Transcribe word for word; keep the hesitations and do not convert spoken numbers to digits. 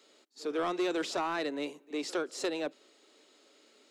So they're on the other side, and they, they start setting up